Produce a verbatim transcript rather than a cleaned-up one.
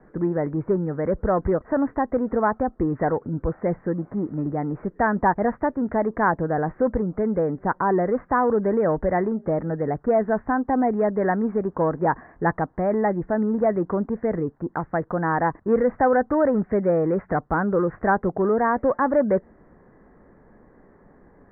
costruiva il disegno vero e proprio, sono state ritrovate a Pesaro, in possesso di chi, negli anni settanta, era stato incaricato dalla soprintendenza al restauro delle opere all'interno della chiesa Santa Maria della Misericordia, la cappella di famiglia dei Conti Ferretti a Falconara. Il restauratore infedele, strappando lo strato colorato, avrebbe